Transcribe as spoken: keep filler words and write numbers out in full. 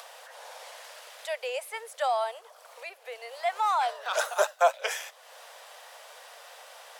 Today since dawn, we've been in Le Mans.